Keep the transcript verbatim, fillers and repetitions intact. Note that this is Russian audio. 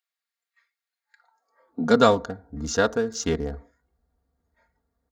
Гадалка, десятая серия.